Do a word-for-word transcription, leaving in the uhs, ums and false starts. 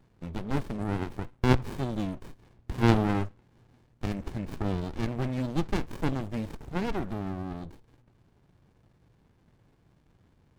And the working rules are absolute power and control. And when you look at some of these predator rules,